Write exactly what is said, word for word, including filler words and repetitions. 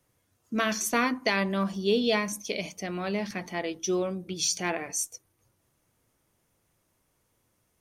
مقصد در ناحیه‌ای است که احتمال خطر جرم بیشتر است.